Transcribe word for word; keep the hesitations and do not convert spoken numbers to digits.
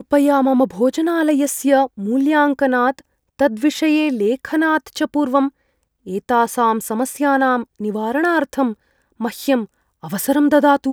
कृपया मम भोजनालयस्य मूल्याङ्कनात्, तद्विषये लेखनात् च पूर्वम् एतासां समस्यानां निवारणार्थं मह्यम् अवसरं ददातु।